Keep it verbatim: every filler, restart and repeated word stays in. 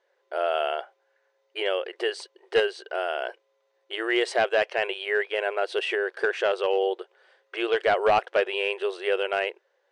Uh, you know, does does uh, Urias have that kind of year again? I'm not so sure. Kershaw's old. Buehler got rocked by the Angels the other night.